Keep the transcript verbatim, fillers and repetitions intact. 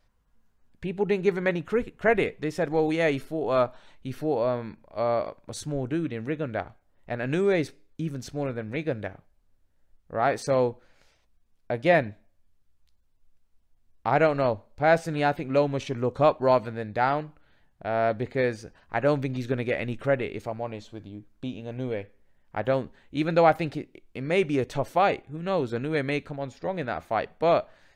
people didn't give him any credit. They said, well, yeah, he fought uh, he fought um uh, a small dude in Rigondeaux, and Inoue is even smaller than Rigondeaux, right? So again, I don't know. Personally, I think Loma should look up rather than down, uh, because I don't think he's going to get any credit, if I'm honest with you, beating Inoue. I don't, even though I think it, it may be a tough fight. Who knows? Inoue may come on strong in that fight, but